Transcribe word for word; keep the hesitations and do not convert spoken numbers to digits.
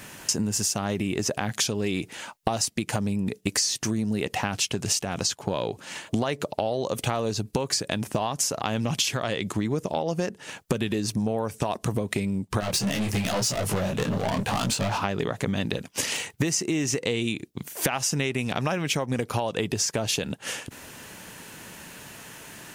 in the society is actually us becoming extremely attached to the status quo. Like all of Tyler's books and thoughts, I am not sure I agree with all of it, but it is more thought-provoking perhaps than anything else I've read in a long time, so I highly recommend it. This is a fascinating, I'm not even sure I'm going to call it a discussion.